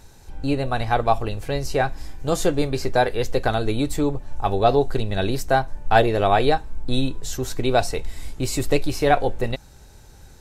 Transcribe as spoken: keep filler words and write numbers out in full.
y de manejar bajo la influencia, no se olviden visitar este canal de YouTube, abogado criminalista Ari de la Valla, y suscríbase. Y si usted quisiera obtener